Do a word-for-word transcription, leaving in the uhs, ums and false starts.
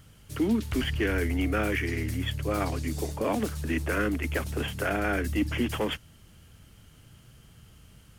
Tout, tout ce qui a une image et l'histoire du Concorde, des timbres, des cartes postales, des plis transportés.